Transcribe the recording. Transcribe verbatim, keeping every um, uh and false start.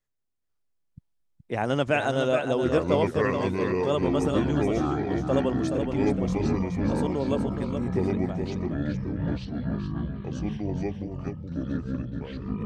يعني انا فعلا، انا ل- لو قدرت اوفر الطلبه مثلا ليهم مشروع، الطلبه المشتركين ليهم مشروع، اظن والله ممكن دي تفرق معايا.